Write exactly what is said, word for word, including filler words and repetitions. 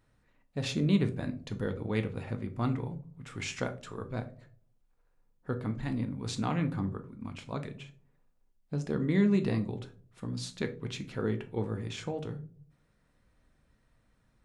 as she need have been to bear the weight of the heavy bundle which was strapped to her back. Her companion was not encumbered with much luggage, as there merely dangled from a stick which he carried over his shoulder